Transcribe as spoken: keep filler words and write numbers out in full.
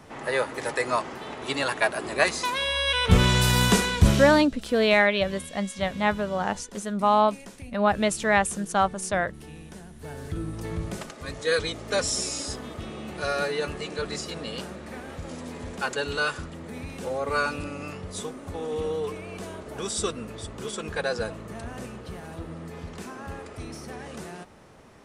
Ayo kita tengok. Inilah keadaannya, guys. The thrilling peculiarity of this incident, nevertheless, is involved in what Mister S himself asserts. Mayoritas uh, yang tinggal di sini adalah orang suku dusun, dusun Kadazan.